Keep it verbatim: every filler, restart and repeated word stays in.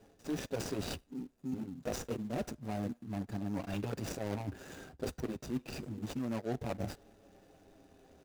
dass sich das ändert, weil man kann ja nur eindeutig sagen, dass Politik, nicht nur in Europa, aber